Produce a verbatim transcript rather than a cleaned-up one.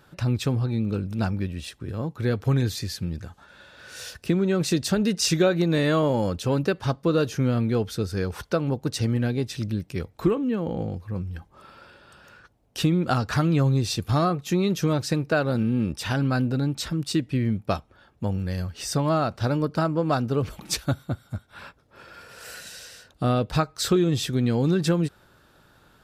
당첨 확인글도 남겨주시고요. 그래야 보낼 수 있습니다. 김은영 씨, 천디 지각이네요. 저한테 밥보다 중요한 게 없어서요. 후딱 먹고 재미나게 즐길게요. 그럼요, 그럼요. 김, 아, 강영희 씨, 방학 중인 중학생 딸은 잘 만드는 참치 비빔밥 먹네요. 희성아, 다른 것도 한번 만들어 먹자. 아, 박소윤 씨군요. 오늘 점심